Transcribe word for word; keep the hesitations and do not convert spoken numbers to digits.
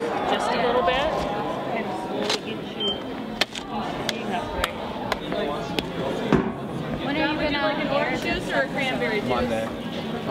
Just a little bit, and slowly get you seeing that right. When are you gonna like an orange juice or a cranberry juice? Monday.